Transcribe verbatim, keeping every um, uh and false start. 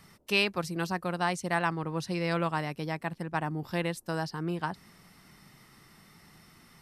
que, por si no os acordáis, era la morbosa ideóloga de aquella cárcel para mujeres, todas amigas.